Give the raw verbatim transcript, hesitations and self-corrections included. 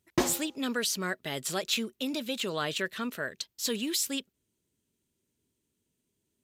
Sleep Number smart beds let you individualize your comfort, so you sleep